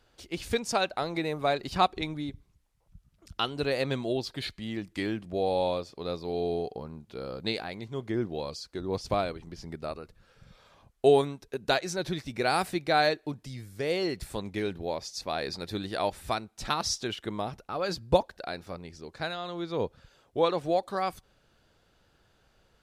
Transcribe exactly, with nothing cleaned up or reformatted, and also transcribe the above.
ich, ich finde es halt angenehm, weil ich habe irgendwie andere M M Os gespielt, Guild Wars oder so und, äh, nee, eigentlich nur Guild Wars. Guild Wars zwei habe ich ein bisschen gedaddelt. Und äh, da ist natürlich die Grafik geil und die Welt von Guild Wars zwei ist natürlich auch fantastisch gemacht, aber es bockt einfach nicht so. Keine Ahnung wieso. World of Warcraft